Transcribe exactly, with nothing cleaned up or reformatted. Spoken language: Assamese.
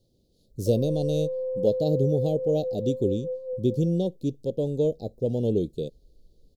যেনে মানে বতাহ ধুমুহাৰ পৰা আদি কৰি বিভিন্ন কীট পতংগৰ আক্ৰমণলৈকে।